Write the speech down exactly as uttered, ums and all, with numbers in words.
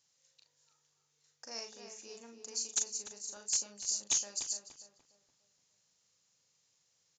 керри фильм тысяча девятьсот семьдесят шесть